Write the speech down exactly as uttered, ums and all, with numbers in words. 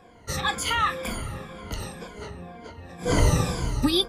Attack! Weak.